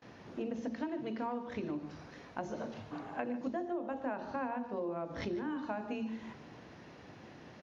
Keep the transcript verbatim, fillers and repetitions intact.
היא מסקרנת מכמה בחינות. אז הנקודת המבט האחת, או הבחינה האחת היא,